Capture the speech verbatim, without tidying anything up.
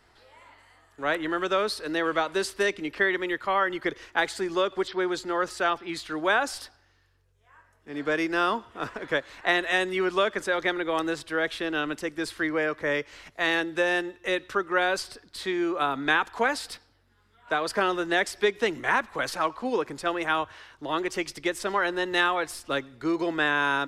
Right? You remember those? And they were about this thick, and you carried them in your car, and you could actually look which way was north, south, east, or west. Anybody know? Okay. And and you would look and say, okay, I'm going to go on this direction, and I'm going to take this freeway, okay. And then it progressed to uh, MapQuest. That was kind of the next big thing. MapQuest, how cool. It can tell me how long it takes to get somewhere. And then now it's like Google Maps.